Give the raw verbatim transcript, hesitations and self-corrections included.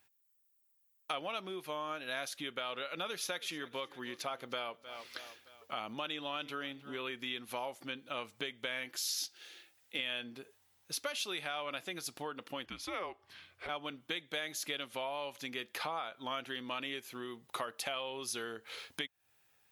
I want to move on and ask you about another section of your book where you talk about uh, money laundering, really the involvement of big banks, and especially how, and I think it's important to point this out, how when big banks get involved and get caught laundering money through cartels or big,